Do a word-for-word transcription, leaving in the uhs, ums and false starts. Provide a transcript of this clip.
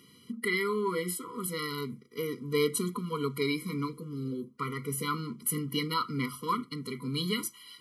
Creo eso, o sea, eh, de hecho es como lo que dicen, ¿no? Como para que sea, se entienda mejor, entre comillas,